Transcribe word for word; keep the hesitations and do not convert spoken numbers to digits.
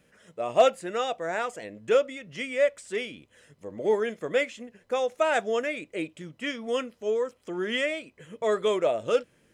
the Hudson Opera House, and W G X C. For more information, call five one eight, eight two two, one four three eight or go to Hudson.